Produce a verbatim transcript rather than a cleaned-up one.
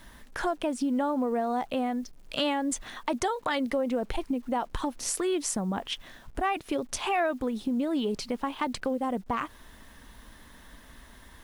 cook, as you know, Marilla, and, and I don't mind going to a picnic without puffed sleeves so much, but I'd feel terribly humiliated if I had to go without a bath.